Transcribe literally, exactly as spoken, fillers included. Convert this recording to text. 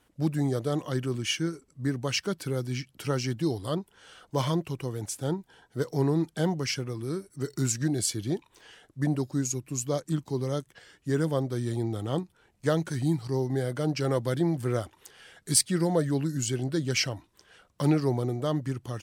bu dünyadan ayrılışı bir başka trajedi, trajedi olan Vahan Totovents'ten ve onun en başarılı ve özgün eseri bin dokuz yüz otuzda ilk olarak Yerevan'da yayınlanan Yanka Hin Hrovmeagan Canabarim Vra, Eski Roma Yolu Üzerinde Yaşam, anı romanından bir parça.